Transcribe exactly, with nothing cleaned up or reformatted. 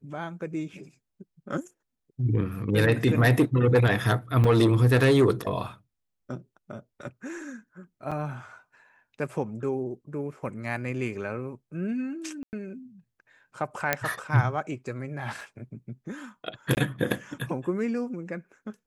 บ้างก็ดี อืมมีอะไรติดไม้ติดมือไปหน่อยครับอโมลิมเขาจะได้อยู่ต่อ เออแต่ผมดูดูผลงานในลีกแล้วอืมคับคล้ายคับคาว่าอีกจะไม่นานผมก็ไม่รู้เหมือนกัน